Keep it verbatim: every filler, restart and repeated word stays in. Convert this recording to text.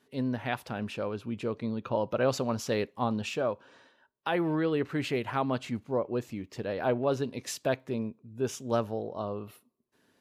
in the halftime show, as we jokingly call it, but I also want to say it on the show. I really appreciate how much you brought with you today. I wasn't expecting this level of